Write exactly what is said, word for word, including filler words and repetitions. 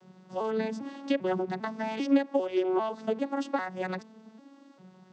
Όλες και πλέον καταφέρεις με πολύ μόχθο και προσπάθεια να